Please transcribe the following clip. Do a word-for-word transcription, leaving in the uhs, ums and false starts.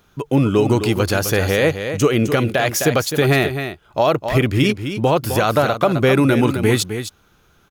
ان لوگوں کی وجہ سے ہے جو انکم ٹیکس سے بچتے ہیں اور پھر بھی بہت زیادہ رقم بیرون ملک بھیج